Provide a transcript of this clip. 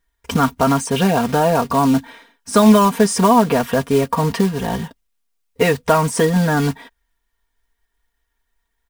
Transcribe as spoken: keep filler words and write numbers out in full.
knapparnas röda ögon som var för svaga för att ge konturer. Utan synen